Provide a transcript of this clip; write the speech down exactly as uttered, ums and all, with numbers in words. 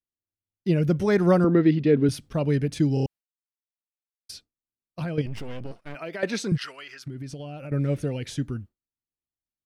you know, the Blade Runner movie he did was probably a bit too low. It's highly enjoyable. Like, I just enjoy his movies a lot. I don't know if they're like super